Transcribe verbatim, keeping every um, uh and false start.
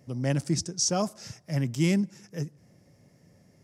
to manifest itself. And again, it,